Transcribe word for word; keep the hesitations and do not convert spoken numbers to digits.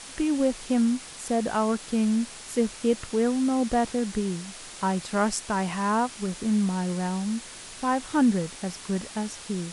"Be with him," said our king, "sith it will no better be. I trust I have within my realm five hundred as good as he."